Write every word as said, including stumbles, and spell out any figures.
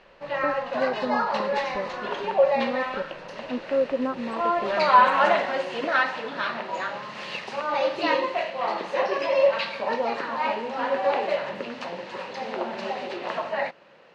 And so it did not matter to them.